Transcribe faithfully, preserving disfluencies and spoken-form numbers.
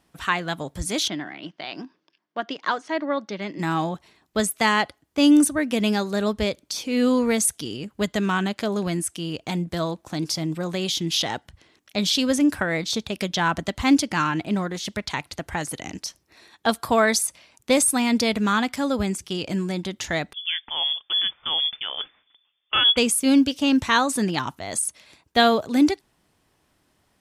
high-level position or anything. What the outside world didn't know was that things were getting a little bit too risky with the Monica Lewinsky and Bill Clinton relationship, and she was encouraged to take a job at the Pentagon in order to protect the president. Of course, this landed Monica Lewinsky and Linda Tripp. They soon became pals in the office, though Linda